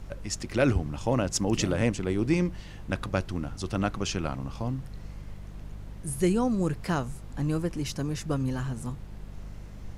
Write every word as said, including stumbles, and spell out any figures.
איסטיקללהום, נכון? העצמאות שלהם, של היהודים, נקבתונה. זאת הנקבה שלנו, נכון? זה יום מורכב. אני אוהבת להשתמש במילה הזו.